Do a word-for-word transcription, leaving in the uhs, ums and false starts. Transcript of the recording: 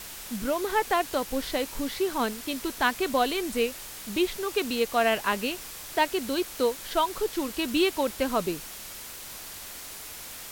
ব্রহ্মা তার তপস্যায় খুশি হন কিন্তু তাঁকে বলেন যে বিষ্ণুকে বিয়ে করার আগে তাকে দৈত্য শঙ্খচূড়কে বিয়ে করতে হবে।